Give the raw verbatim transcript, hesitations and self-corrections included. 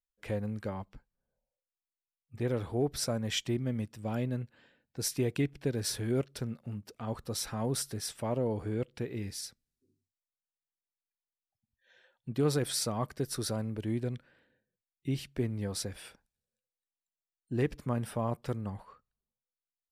kennen gab. Und er erhob seine Stimme mit Weinen, dass die Ägypter es hörten, und auch das Haus des Pharao hörte es. Und Josef sagte zu seinen Brüdern: Ich bin Josef. Lebt mein Vater noch?